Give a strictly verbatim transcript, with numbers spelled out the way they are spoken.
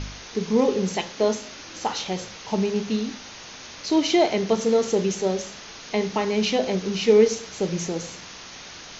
to grow in sectors such as community, social and personal services, and financial and insurance services.